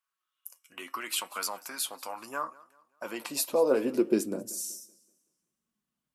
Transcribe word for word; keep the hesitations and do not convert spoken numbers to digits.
Les collections présentées sont en lien avec l'histoire de la ville de Pézenas.